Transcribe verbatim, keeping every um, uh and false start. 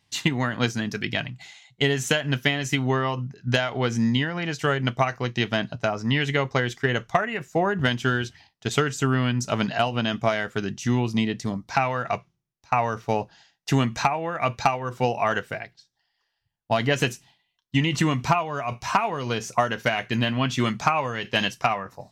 you weren't listening to the beginning. It is set in a fantasy world that was nearly destroyed in an apocalyptic event a thousand years ago. Players create a party of four adventurers to search the ruins of an elven empire for the jewels needed to empower a powerful to empower a powerful artifact. Well, I guess it's you need to empower a powerless artifact, and then once you empower it, then it's powerful.